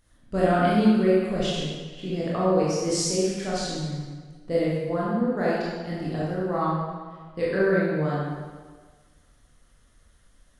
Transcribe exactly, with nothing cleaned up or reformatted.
But on any great question, she had always this safe trust in him, that if one were right and the other wrong, the erring one